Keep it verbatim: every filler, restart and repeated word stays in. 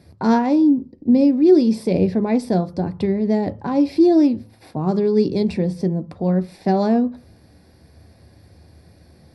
I may really say for myself, Doctor, that I feel a fatherly interest in the poor fellow.